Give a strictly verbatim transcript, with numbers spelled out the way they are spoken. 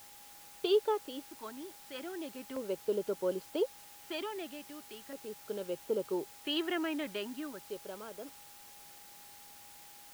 టీకా తీసుకొని సెరోనెగేటివ్ వ్యక్తులతో పోలిస్తే సెరోనెగేటివ్ టీకా తీసుకున్న వ్యక్తులకు తీవ్రమైన డెంగ్యూ వచ్చే ప్రమాదం